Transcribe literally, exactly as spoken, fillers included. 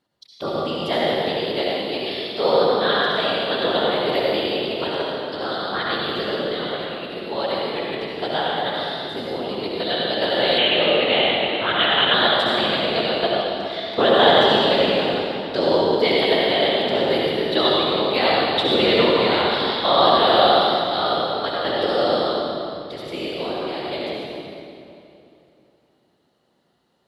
तो तीन चार घंटे के लिए रखेंगे तो नाश्ता एक में थोड़ा मैं भी रख देंगे कि मतलब खाने की जरूरत नहीं पड़ेगी क्योंकि वो रेडीमेड में दिक्कत आ रहा है ना, जैसे गोली में कलर कलर रहेंगे और फिर खाना खाना अच्छा नहीं लगेगा, मतलब थोड़ा सा अजीब लगेगा। तो जैसे लगता है कि थोड़ा सा जैसे चाउमीन हो गया, मंचूरियन हो गया और मतलब जैसे और क्या क्या